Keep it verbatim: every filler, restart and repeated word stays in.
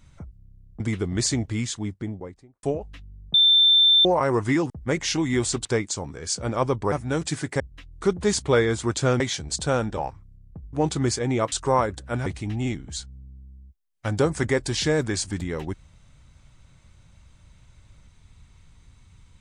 Be the missing piece we've been waiting for? Or I reveal, make sure your substates on this and other brave notifications. Could this player's returnations turned on? Want to miss any upscribed and breaking news? And don't forget to share this video with